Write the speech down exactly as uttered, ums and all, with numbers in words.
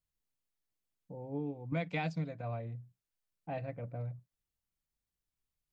ओ मैं कैश में लेता भाई, ऐसा करता मैं।